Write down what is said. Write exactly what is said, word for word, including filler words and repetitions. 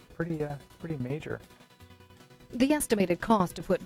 pretty, uh, pretty major. The estimated cost to put